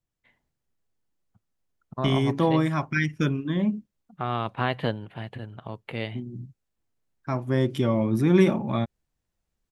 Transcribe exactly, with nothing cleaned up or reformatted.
Ờ, Thì ok. tôi học Python ấy. Ờ, Python Python ok. Ừ. Học về kiểu dữ liệu, à,